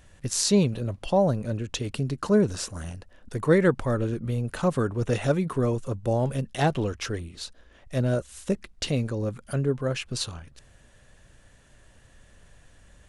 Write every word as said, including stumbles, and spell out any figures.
It seemed an appalling undertaking to clear this land, the greater part of it being covered with a heavy growth of balm and adler trees, and a thick tangle of underbrush besides.